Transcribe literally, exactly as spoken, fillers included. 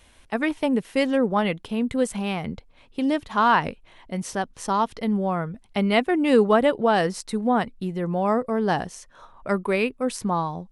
Everything the fiddler wanted came to his hand. He lived high, and slept soft and warm, and never knew what it was to want either more or less, or great or small.